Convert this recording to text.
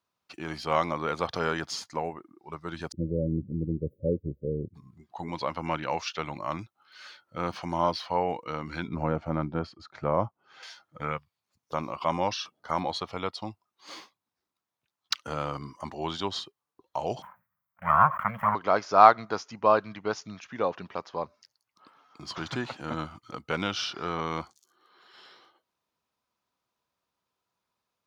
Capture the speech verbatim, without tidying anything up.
Ehrlich sagen, also er sagt da ja jetzt, glaube oder würde ich jetzt mal sagen, nicht unbedingt was Falsches, weil gucken wir uns einfach mal die Aufstellung an, äh, vom H S V. Ähm, hinten Heuer Fernandes ist klar. Äh, dann Ramos kam aus der Verletzung. Ähm, Ambrosius auch. Ja, kann ich aber gleich sagen, dass die beiden die besten Spieler auf dem Platz waren. Das ist richtig. äh, Benesch, äh